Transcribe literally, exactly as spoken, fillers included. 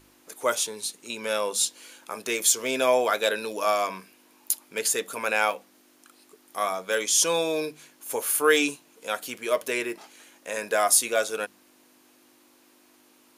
the questions, emails. I'm Dave Sereno. I got a new um, mixtape coming out uh, very soon for free. And I'll keep you updated. And I'll uh, see you guys later.